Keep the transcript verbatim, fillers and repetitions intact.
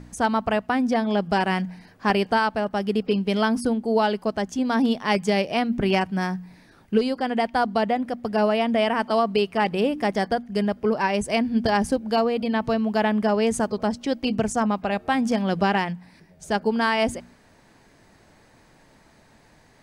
Sama prepanjang Lebaran, harita apel pagi dipimpin langsung ku Wali Kota Cimahi Ajay M. Priyatna. Luyu kana data Badan Kepegawaian Daerah atau B K D kacatet genep puluh A S N henteu asup gawe dina poe munggaran gawe satu tas cuti bersama prepanjang Lebaran. Sakumna A S N